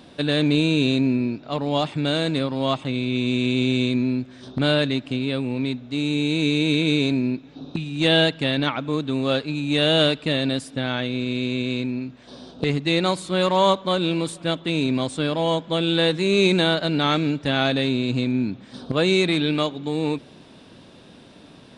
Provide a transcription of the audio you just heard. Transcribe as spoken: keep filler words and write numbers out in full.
العالمين الرحمن الرحيم مالك يوم الدين إياك نعبد وإياك نستعين اهدنا الصراط المستقيم صراط الذين أنعمت عليهم غير المغضوب